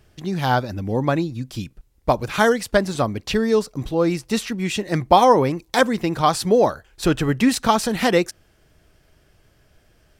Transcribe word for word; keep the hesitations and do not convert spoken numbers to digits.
you have and the more money you keep. But with higher expenses on materials, employees, distribution, and borrowing, everything costs more. So to reduce costs and headaches,